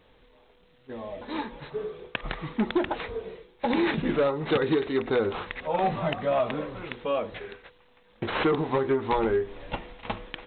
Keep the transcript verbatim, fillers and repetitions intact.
God. He's having to he has to get pissed. Oh my god, this is fucked. It's so fucking funny.